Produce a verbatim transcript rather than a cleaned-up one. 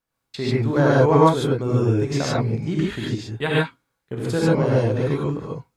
Tjek, du er oversøgt med digtsamlingen I B I-kvise. Ja, ja. Kan du fortælle mig, hvad det går ud på?